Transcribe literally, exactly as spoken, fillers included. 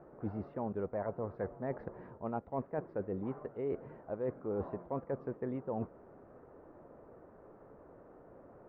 acquisition de l'opérateur Cellnex, on a trente-quatre satellites et avec euh, ces trente-quatre satellites, on